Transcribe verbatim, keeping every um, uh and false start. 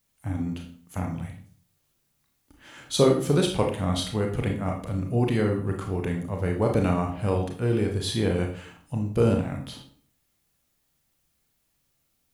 and family. So for this podcast, we're putting up an audio recording of a webinar held earlier this year on burnout.